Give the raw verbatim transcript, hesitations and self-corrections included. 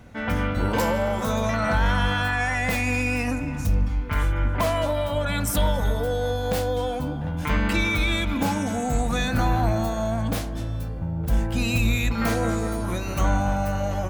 All the lines, bought and sold, keep moving on, keep moving on.